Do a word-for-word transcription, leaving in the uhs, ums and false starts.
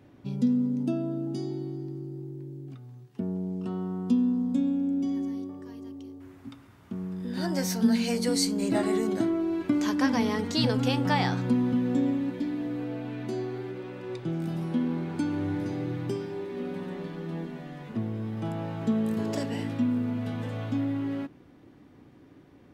なんでそんな平常心でいられるんだ。たかがヤンキーの喧嘩や。